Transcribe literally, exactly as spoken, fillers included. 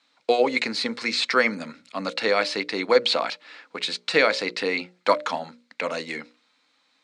or you can simply stream them on the T I C T website, which is tict dot com dot a u.